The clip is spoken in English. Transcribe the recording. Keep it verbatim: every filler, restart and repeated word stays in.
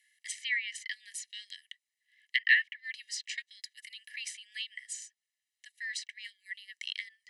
A serious illness followed, and afterward he was troubled with an increasing lameness, the first real warning of the end.